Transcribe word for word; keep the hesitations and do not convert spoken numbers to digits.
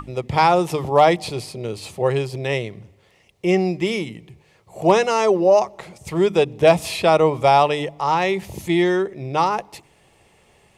in the paths of righteousness for his name. Indeed, when I walk through the death shadow valley, I fear not